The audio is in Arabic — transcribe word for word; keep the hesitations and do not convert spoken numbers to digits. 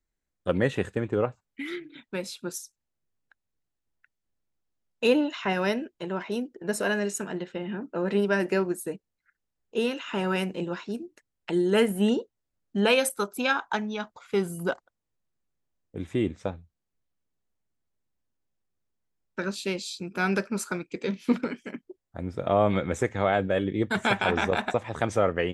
طب ماشي، اختمي انت براحتك. ماشي بص. ايه الحيوان الوحيد، ده سؤال انا لسه مألفاه، ها وريني بقى هتجاوب ازاي. ايه الحيوان الوحيد الذي لا يستطيع ان يقفز؟ الفيل سهل. تغشاش، انت عندك نسخة من الكتاب. هنس- اه م- ماسكها وقاعد بقلب، جبت الصفحه بالظبط، صفحه خمسة وأربعين.